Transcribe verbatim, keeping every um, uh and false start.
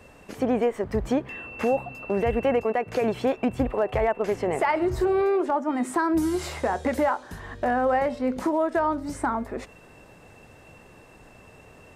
Utilisez cet outil pour vous ajouter des contacts qualifiés utiles pour votre carrière professionnelle. Salut tout le monde, aujourd'hui on est samedi, je suis à P P A. Euh, ouais, j'ai cours aujourd'hui, c'est un peu...